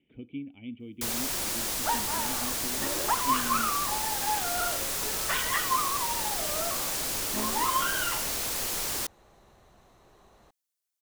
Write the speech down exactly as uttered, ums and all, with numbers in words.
cooking. I enjoy doing it.